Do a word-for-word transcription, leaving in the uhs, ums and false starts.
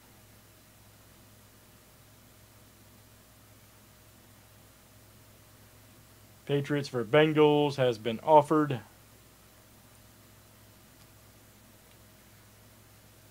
Patriots for Bengals has been offered.